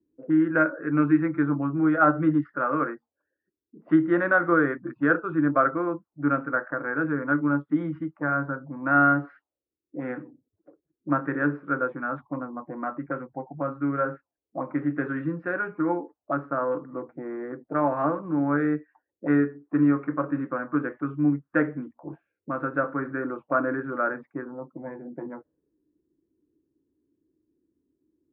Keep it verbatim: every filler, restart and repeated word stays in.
Y la- nos dicen que somos muy administradores. Sí tienen algo de, de cierto, sin embargo, durante la carrera se ven algunas físicas, algunas eh, materias relacionadas con las matemáticas un poco más duras, aunque si te soy sincero, yo hasta lo que he trabajado no he, he tenido que participar en proyectos muy técnicos, más allá pues de los paneles solares, que es lo que me desempeño.